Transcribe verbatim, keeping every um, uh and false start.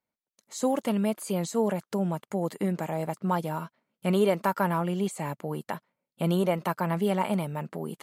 Suurten metsien suuret tummat puut ympäröivät majaa, ja niiden takana oli lisää puita, ja niiden takana vielä enemmän puita.